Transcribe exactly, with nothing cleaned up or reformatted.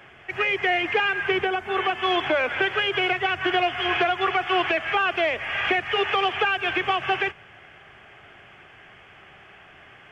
Seguite i canti della curva sud, seguite i ragazzi dello, della curva sud e fate che tutto lo stadio si possa sentire.